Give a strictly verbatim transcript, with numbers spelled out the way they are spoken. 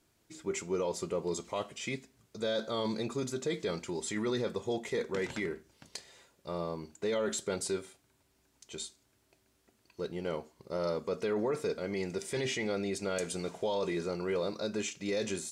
which would also double as a pocket sheath, that um, includes the takedown tool. So you really have the whole kit right here. Um, they are expensive, just letting you know, uh, but they're worth it. I mean, the finishing on these knives and the quality is unreal, and the, the edges